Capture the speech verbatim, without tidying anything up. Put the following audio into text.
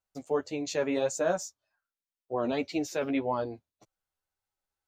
fourteen Chevy S S or a nineteen seventy-one